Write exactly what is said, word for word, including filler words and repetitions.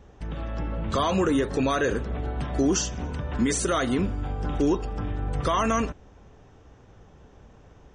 காமுடைய குமாரர் கூஷ், மிஸ்ராயிம், பூத், கானான்